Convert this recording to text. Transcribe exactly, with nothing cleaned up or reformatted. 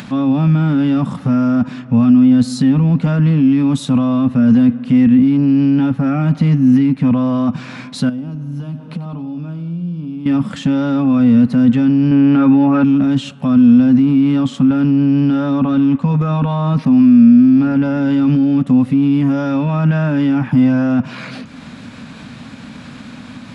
وما يخفى ونيسرك لليسرى فذكر إن نفعت الذكرى سيذكر من يخشى ويتجنبها الأشقى الذي يصلى النار الكبرى ثم لا يموت فيها ولا يحيا